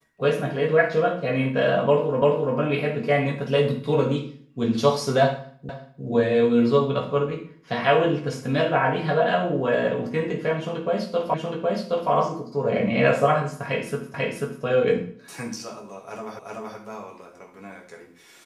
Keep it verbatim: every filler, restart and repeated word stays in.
كويس انك لقيت واحد شبهك، يعني انت برضه برضه ربنا بيحبك، يعني ان انت تلاقي الدكتوره دي والشخص ده ويرزقك بالافكار دي، فحاول تستمر عليها بقى وتنتج فعلا شغل كويس وترفع شغل كويس وترفع راس الدكتوره. يعني هي الصراحه تستحق، الست تستحق، الست طيبه جدا. ان شاء الله، انا بحب انا بحبها والله، ربنا كريم.